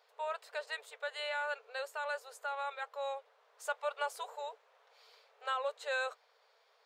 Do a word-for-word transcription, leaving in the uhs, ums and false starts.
Sport v každém případě já neustále zůstávám jako support na suchu, na loď